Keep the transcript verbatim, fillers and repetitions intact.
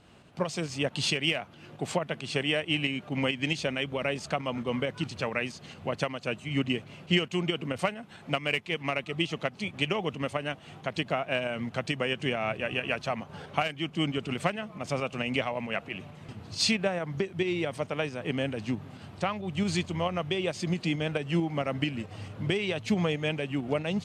process ya kisheria, kufuata kisheria ili kumuidhinisha naibu wa rais kama mgombea kiti cha urais wa chama cha U D A. Hiyo tu ndio tumefanya, na marekebisho kidogo tumefanya katika um, katiba yetu ya, ya, ya chama. Haya ndio tu ndio tulifanya, na sasa tunaingia awamu ya pili. Shida ya bei ya fertilizer imeenda juu. Tangu juzi tumeona bei ya simiti imeenda juu mara mbili. Bei ya chuma imeenda juu. Wananchi